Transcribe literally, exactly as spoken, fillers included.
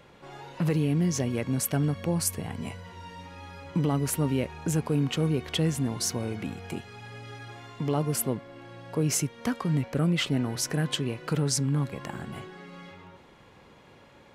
Vrijeme za jednostavno postojanje. Blagoslov je za kojim čovjek čezne u svojoj biti. Blagoslov koji si tako nepromišljeno uskraćuje kroz mnoge dane.